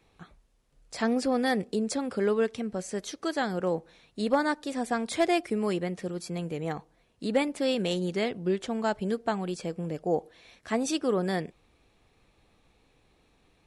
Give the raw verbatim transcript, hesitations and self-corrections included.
장소는 인천 글로벌 캠퍼스 축구장으로 이번 학기 사상 최대 규모 이벤트로 진행되며 이벤트의 메인이 될 물총과 비눗방울이 제공되고 간식으로는